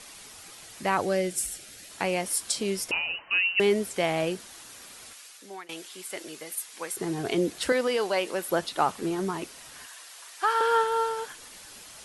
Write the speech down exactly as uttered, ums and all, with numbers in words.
That was, I guess, Tuesday. Wednesday morning, he sent me this voice memo, and truly a weight was lifted off of me. I'm like, ah.